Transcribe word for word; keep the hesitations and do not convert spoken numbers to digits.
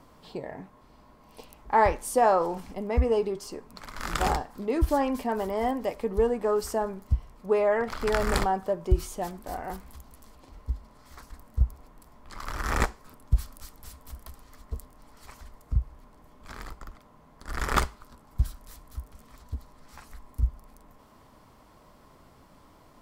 here. All right, so, and maybe they do too, but new flame coming in that could really go somewhere here in the month of December.